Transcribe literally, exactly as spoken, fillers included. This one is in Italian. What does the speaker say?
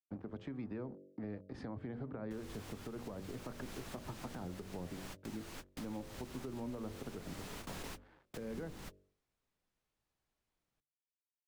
mentre faccio i video, eh, e siamo a fine febbraio e c'è sto sole qua e fa, fa, fa, fa caldo fuori, quindi abbiamo fottuto il mondo alla stragrande. Eh, grazie.